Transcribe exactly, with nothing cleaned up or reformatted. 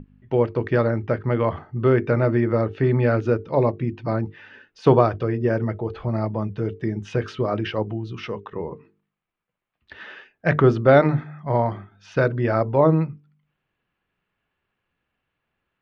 portok jelentek meg a Böjte nevével fémjelzett alapítvány szovátai gyermekotthonában történt szexuális abúzusokról. Eközben a Szerbiában